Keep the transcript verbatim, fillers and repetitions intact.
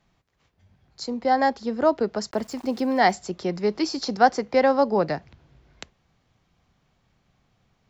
чемпионат европы по спортивной гимнастике две тысячи двадцать первого года